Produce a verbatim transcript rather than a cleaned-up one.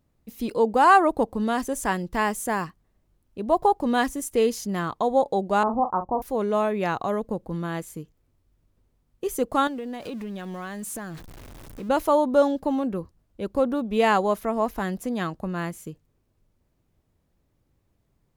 Fi Oguaa rokɔ Kumasi Santase a, ibɔkɔ Kumasi Station a ɔwɔ Oguaa hɔ akɔfo lɔre a ɔrekɔ Kumasi. Isi kwan do na idu Nyamransa a, ibɛfa wo benkum do, ekodu bea a wɔfrɛ hɔ Fanti Nyankoma ase.